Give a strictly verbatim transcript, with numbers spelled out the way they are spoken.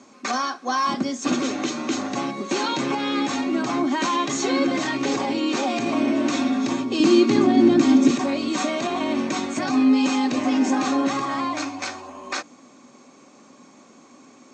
Why, why disagree? You gotta know how to treat me like a lady, even when I'm acting crazy. Tell me everything's alright.